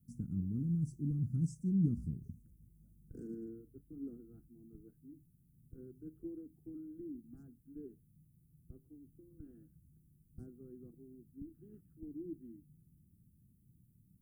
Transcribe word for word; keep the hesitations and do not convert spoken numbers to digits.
تعامل مسئولان هستیم یا خیر؟ بسم الله الرحمن الرحیم. به طور کلی مجلس و کمیسیون قضایی و حقوقی هیچ ورودی